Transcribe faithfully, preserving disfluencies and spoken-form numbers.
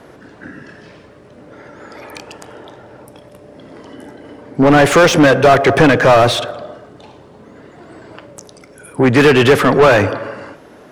When I first met Doctor Pentecost, we did it a different way.